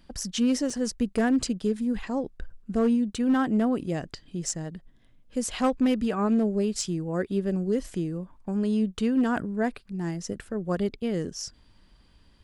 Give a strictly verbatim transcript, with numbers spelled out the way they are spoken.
Perhaps Jesus has begun to give you help, though you do not know it yet, he said. His help may be on the way to you or even with you, only you do not recognize it for what it is.